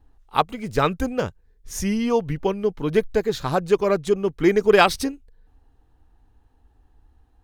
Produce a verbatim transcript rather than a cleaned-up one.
আপনি কি জানতেন না সিইও বিপন্ন প্রোজেক্টটাকে সাহায্য করার জন্য প্লেনে করে আসছেন?